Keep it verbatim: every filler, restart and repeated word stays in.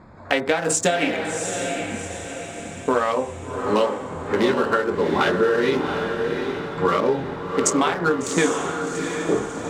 I gotta study this, bro. Well, have you ever heard of the library, bro? It's my room too.